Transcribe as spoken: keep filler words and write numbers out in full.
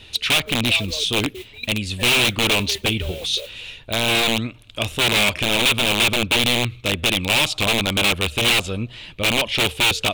track conditions suit, and he's very good on Speed Horse. Um, I thought, oh, can eleven eleven beat him? They beat him last time and they met over a thousand, but I'm not sure first up